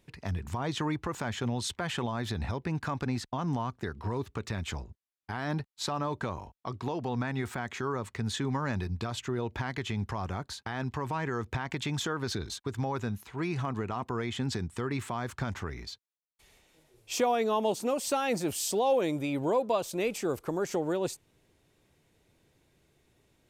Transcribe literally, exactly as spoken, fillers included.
and advisory professionals specialize in helping companies unlock their growth potential. And Sonoco, a global manufacturer of consumer and industrial packaging products and provider of packaging services with more than three hundred operations in thirty-five countries. Showing almost no signs of slowing, the robust nature of commercial real estate